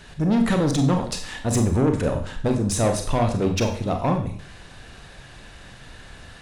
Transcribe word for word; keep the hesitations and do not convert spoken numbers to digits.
The newcomers do not, as in vaudeville, make themselves part of a jocular army.